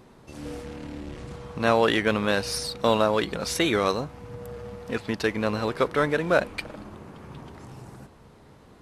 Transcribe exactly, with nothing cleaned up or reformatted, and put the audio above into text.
Now what you're gonna miss, oh now what you're gonna see rather, is me taking down the helicopter and getting back.